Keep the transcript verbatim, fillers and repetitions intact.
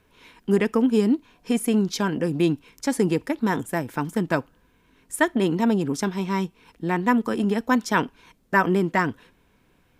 người đã cống hiến, hy sinh trọn đời mình cho sự nghiệp cách mạng giải phóng dân tộc. Xác định năm hai nghìn không trăm hai mươi hai là năm có ý nghĩa quan trọng, tạo nền tảng